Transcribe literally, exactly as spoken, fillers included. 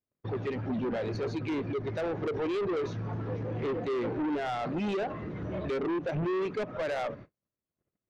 cuestiones culturales, así que lo que estamos proponiendo es este, una guía de rutas lúdicas para